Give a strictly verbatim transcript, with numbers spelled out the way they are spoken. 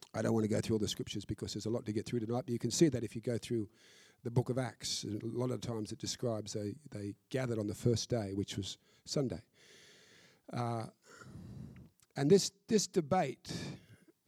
I don't want to go through all the scriptures because there's a lot to get through tonight, but you can see that if you go through the book of Acts. A lot of times it describes they, they gathered on the first day, which was Sunday. Uh, and this this debate